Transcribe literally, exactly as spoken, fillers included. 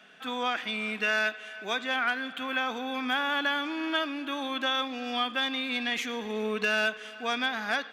وحيدا وجعلت له مالا ممدودا وبنين شهودا ومهدت